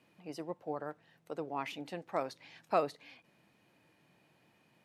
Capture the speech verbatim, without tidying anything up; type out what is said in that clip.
He's a reporter for the Washington Post. Post.